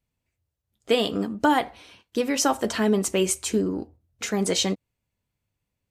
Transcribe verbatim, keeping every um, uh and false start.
thing, but give yourself the time and space to transition.